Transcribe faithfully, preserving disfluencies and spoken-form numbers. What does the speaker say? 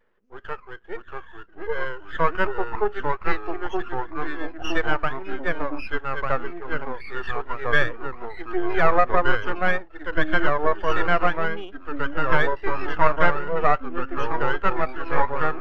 সরকার পক্ষ সরকার পক্ষ সেনাবাহিনী যেন সেনাবাহিনী যেন দেয়, কিন্তু এই আলাপ আলোচনায় যেটা দেখা যায় সেনাবাহিনী সরকার রাজনৈতিক সংস্থার মাধ্যমে সরকার